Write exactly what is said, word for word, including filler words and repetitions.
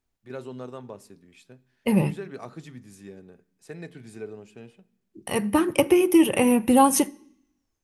Biraz onlardan bahsediyor işte. Evet. Güzel bir akıcı bir dizi yani. Sen ne tür dizilerden hoşlanıyorsun? E, Ben epeydir e, birazcık